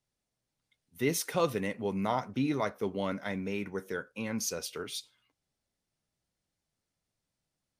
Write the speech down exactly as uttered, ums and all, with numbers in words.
This covenant will not be like the one I made with their ancestors,